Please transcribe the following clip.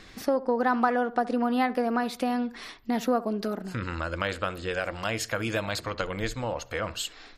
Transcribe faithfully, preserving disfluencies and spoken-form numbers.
co gran valor patrimonial que ademais ten na súa contorno. Ademais, van lle dar máis cabida, máis protagonismo aos peóns.